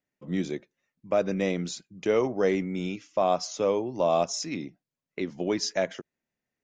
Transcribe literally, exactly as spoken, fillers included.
music by the names Do Re Mi Fa Sol La Si, a voice exercise.